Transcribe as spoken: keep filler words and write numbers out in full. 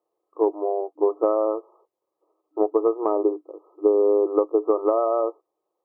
como cosas, como cosas malitas, de lo que son las